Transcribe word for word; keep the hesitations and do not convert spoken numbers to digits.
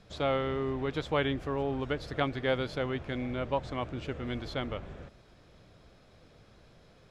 So we're just waiting for all the bits to come together so we can uh, box them up and ship them in December.